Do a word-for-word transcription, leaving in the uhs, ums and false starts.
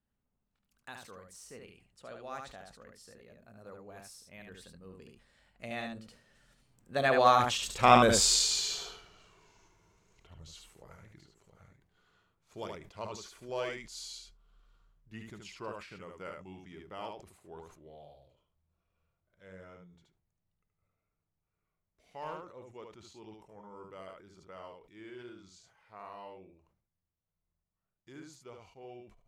Asteroid City. So I watched Asteroid City, another Wes Anderson movie. And then I watched Thomas... Thomas Flagg? Is it Flagg? Flight. Thomas Flight's deconstruction of that movie about the fourth wall. And part of what this little corner about is about is how is the hope